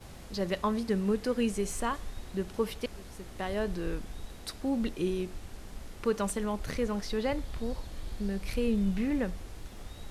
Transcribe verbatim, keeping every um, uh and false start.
J'avais envie de m'autoriser ça, de profiter de cette période trouble et potentiellement très anxiogène pour me créer une bulle